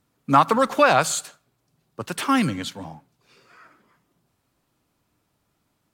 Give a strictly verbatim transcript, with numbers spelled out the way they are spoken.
Not the request, but the timing is wrong.